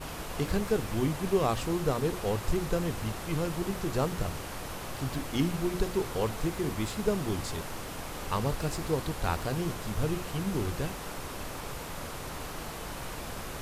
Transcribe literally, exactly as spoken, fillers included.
এখানকার বইগুলো আসল দামের অর্ধেক দামে বিক্রি হয় বলেই তো জানতাম, কিন্তু এই বইটা তো অর্ধেকের বেশি দাম বলছে। আমার কাছে তো অত টাকা নেই, কিভাবে কিনবো এটা?